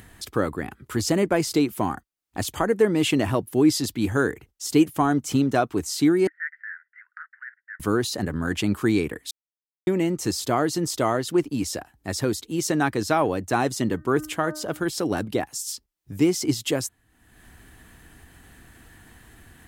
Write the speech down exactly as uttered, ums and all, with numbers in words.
Program, presented by State Farm. As part of their mission to help voices be heard, State Farm teamed up with SiriusXM to uplift diverse and emerging creators. Tune in to Stars and Stars with Issa, as host Issa Nakazawa dives into birth charts of her celeb guests. This is just...